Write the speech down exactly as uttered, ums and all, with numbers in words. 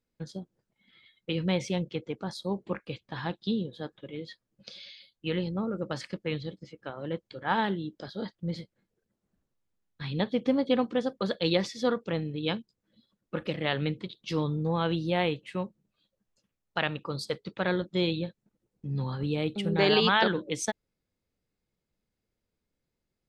Eso. Ellos me decían, ¿qué te pasó? ¿Por qué estás aquí? O sea, tú eres... Y yo le dije, no, lo que pasa es que pedí un certificado electoral y pasó esto. Me dice, imagínate, te metieron presa. O sea, ellas se sorprendían porque realmente yo no había hecho, para mi concepto y para los de ella, no había hecho Un nada delito. malo. Esa,